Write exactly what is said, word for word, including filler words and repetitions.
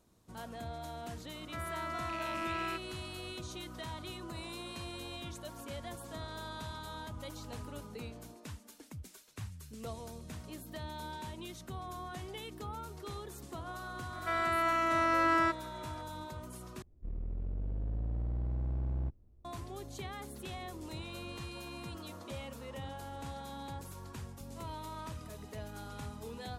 Она же рисовала, мы считали мы, что все достаточно круты. Но изданий школьный конкурс спас нас. Участие мы не первый раз. А когда у нас